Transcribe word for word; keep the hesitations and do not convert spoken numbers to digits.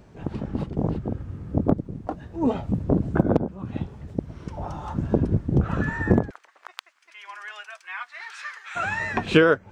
Ooh. Okay. Do you want to reel it up now, James? Sure.